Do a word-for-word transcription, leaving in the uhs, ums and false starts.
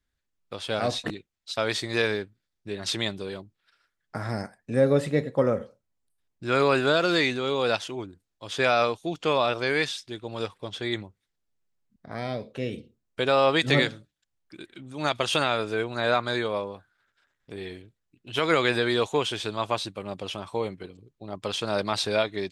O sea, Ah, ok. si sabes inglés de, de nacimiento, digamos. Ajá. Luego sigue qué color. Luego el verde y luego el azul. O sea, justo al revés de cómo los conseguimos. Ah, ok. Pero viste No, que una persona de una edad medio... eh, yo creo que el de videojuegos es el más fácil para una persona joven, pero una persona de más edad que